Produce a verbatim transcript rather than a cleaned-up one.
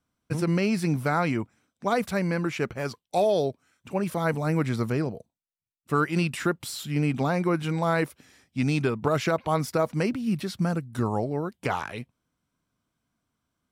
It's mm-hmm. amazing value. Lifetime membership has all twenty-five languages available. For any trips you need language in life, you need to brush up on stuff. Maybe you just met a girl or a guy